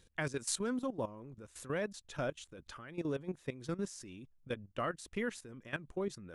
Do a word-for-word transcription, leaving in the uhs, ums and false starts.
As it swims along, the threads touch the tiny living things in the sea, the darts pierce them and poison them.